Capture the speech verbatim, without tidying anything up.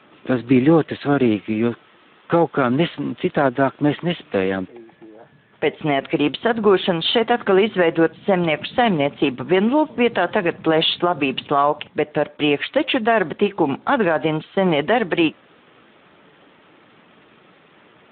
Tas bija ļoti svarīgi, jo kaut kā nes, citādāk mēs nespējām. Pēc neatkarības atgūšanas šeit atkal izveidota zemnieku saimniecība. Vienlūp vietā tagad plešas labības lauki, bet par priekšteču darba tikumu atgādina senie darbrīki.